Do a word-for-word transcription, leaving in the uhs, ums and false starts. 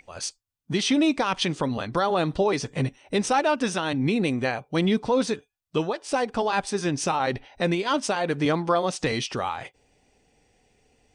Plus, this unique option from Limbrella employs an inside-out design, meaning that when you close it, the wet side collapses inside and the outside of the umbrella stays dry.